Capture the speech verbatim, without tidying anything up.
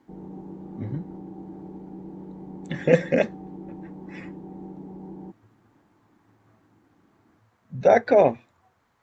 Mhm. D'accord.